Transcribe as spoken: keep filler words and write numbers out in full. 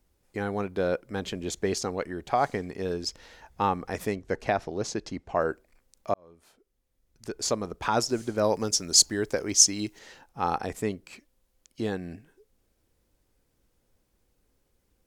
you know, I wanted to mention, just based on what you were talking, is um, I think the Catholicity part of the, some of the positive developments in the spirit that we see, uh, I think in